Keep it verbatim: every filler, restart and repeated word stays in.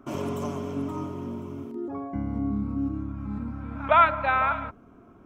Banga.